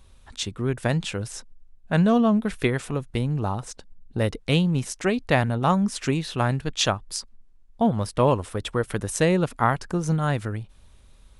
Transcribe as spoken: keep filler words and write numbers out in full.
and she grew adventurous, and no longer fearful of being lost, led Amy straight down a long street lined with shops, almost all of which were for the sale of articles in ivory.